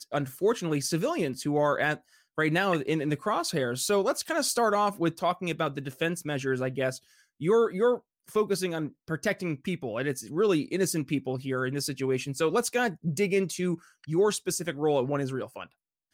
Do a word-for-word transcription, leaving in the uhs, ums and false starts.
unfortunately, civilians who are at right now in, in the crosshairs. So let's kind of start off with talking about the defense measures, I guess. You're, you're focusing on protecting people, and it's really innocent people here in this situation. So let's kind of dig into your specific role at One Israel Fund.